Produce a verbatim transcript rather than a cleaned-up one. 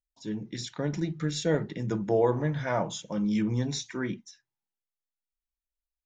Austin is currently preserved in the Boorman House on Union Street.